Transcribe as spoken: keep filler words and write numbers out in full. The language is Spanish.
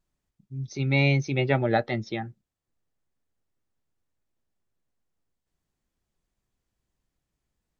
Sí me, sí me llamó la atención.